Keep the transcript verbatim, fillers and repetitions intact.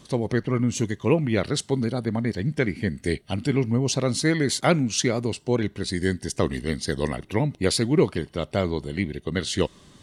Gustavo Petro anunció que Colombia responderá de manera inteligente ante los nuevos aranceles anunciados por el presidente estadounidense Donald Trump y aseguró que el Tratado de Libre Comercio